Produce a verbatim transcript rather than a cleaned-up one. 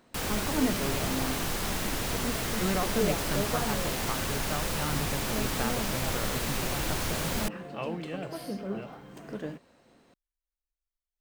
I'm going to do it now. It would also make sense to have it talk to itself now because we established another relationship with us. Oh, yes. Yeah. Good.